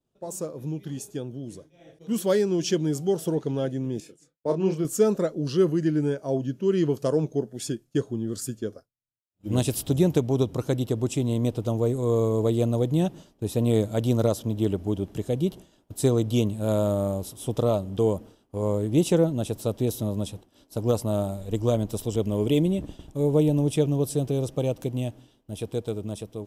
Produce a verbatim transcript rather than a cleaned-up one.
запаса внутри стен вуза. Плюс военный учебный сбор сроком на один месяц. Под нужды центра уже выделены аудитории во втором корпусе техуниверситета. Значит, студенты будут проходить обучение методом военного дня, то есть они один раз в неделю будут приходить, целый день э, с утра до э, вечера, значит, соответственно, значит, согласно регламенту служебного времени э, военно-учебного центра и распорядка дня, значит, это, значит,